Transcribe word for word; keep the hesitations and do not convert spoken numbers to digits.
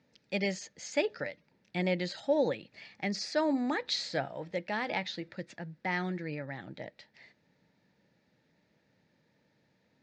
It is sacred and it is holy, and so much so that God actually puts a boundary around it.